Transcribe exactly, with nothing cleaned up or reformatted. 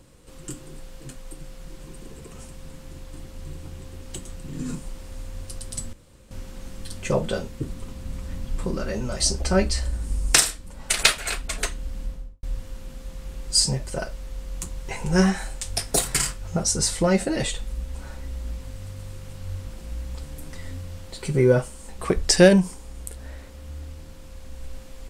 Job done. Pull that in nice and tight. Snip that in there. And that's this fly finished. Just give you a quick turn.